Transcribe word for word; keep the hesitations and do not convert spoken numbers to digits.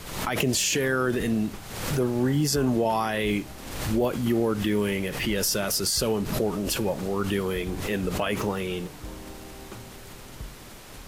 I can share in the reason why what you're doing at P S S is so important to what we're doing in the bike lane.